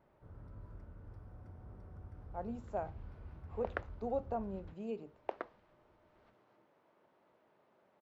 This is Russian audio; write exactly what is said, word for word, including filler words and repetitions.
Алиса, хоть кто-то мне верит.